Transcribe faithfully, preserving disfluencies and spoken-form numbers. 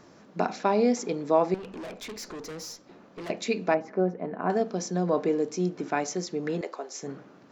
but fires involving electric scooters, electric bicycles and other personal mobility devices remain a concern.